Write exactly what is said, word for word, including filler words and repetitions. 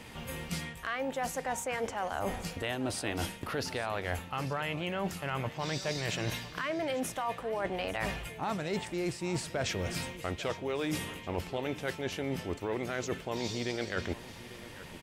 I'm Jessica Santello. Dan Messina. Chris Gallagher. I'm Brian Hino, and I'm a plumbing technician. I'm an install coordinator. I'm an H V A C specialist. I'm Chuck Willey. I'm a plumbing technician with Rodenheiser Plumbing, Heating, and Air Conditioning.